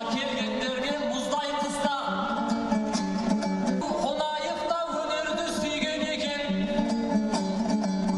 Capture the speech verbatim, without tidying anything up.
Келгендерге мұздай қыста Қонаев та өнерді сүйген екен.